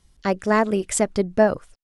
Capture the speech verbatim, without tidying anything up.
I gladly accepted both.